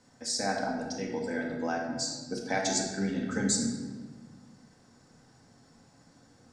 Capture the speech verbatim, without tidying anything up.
I sat on the table there in the blackness, with patches of green and crimson.